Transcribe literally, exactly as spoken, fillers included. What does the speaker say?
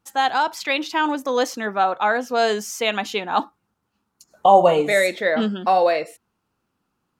that up. Strangetown was the listener vote. Ours was San Myshuno. Always. Very true. Mm-hmm. Always.